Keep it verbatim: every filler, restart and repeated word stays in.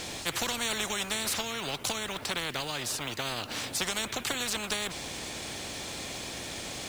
포럼이 열리고 있는 서울 워커힐 호텔에 나와 있습니다. 지금은 포퓰리즘 대